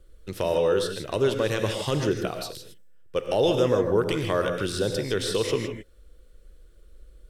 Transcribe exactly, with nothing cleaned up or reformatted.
followers, and others might have one hundred thousand. But all of them are working hard at presenting their social media